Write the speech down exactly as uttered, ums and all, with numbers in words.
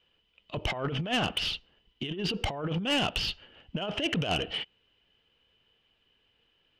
a part of maps. It is a part of maps. Now think about it.